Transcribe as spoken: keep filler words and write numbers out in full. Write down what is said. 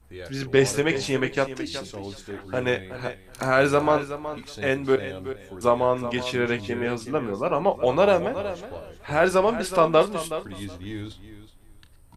bizi beslemek için yemek yaptığı için hani her zaman en böyle zaman geçirerek yemeği hazırlamıyorlar ama ona rağmen her zaman bir standardın üstünde.